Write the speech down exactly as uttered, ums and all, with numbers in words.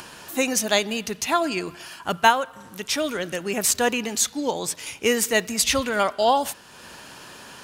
Things that I need to tell you about the children that we have studied in schools is that these children are all